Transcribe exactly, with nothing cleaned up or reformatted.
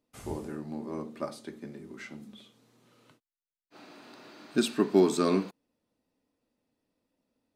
for the removal of plastic in the oceans. This proposal